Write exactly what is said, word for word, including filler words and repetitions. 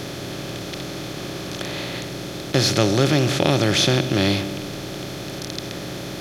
As the living Father sent me,